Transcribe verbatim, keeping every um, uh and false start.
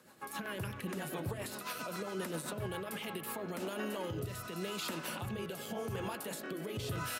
Time I could never rest, alone in the zone, and I'm headed for an unknown destination. I've made a home in my desperation.